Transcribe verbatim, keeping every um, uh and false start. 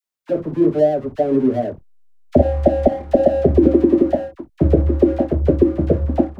Just a beautiful hours of fun to be had.